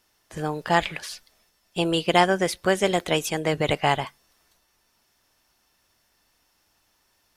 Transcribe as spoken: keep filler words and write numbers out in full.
de don Carlos, emigrado después de la traición de Vergara.